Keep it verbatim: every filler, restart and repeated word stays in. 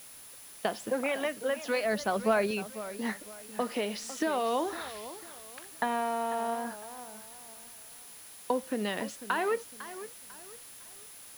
That's the okay. Let's let's rate ourselves. What are you? Okay, so uh, openness. I would